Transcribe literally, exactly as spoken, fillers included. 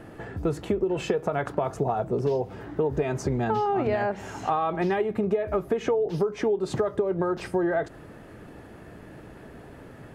those cute little shits on Xbox Live, those little little dancing men. Oh, on yes. There. Um, and now you can get official virtual Destructoid merch for your Xbox.